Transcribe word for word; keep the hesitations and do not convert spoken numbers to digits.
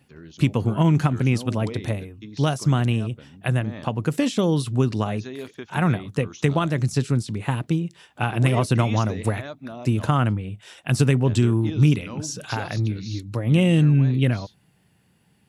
People who own companies would like to pay less money, and then public officials would like, I don't know, they, they want their constituents to be happy, uh, and they also don't want to wreck the economy. And so they will do meetings, uh, and you, you bring in, you know,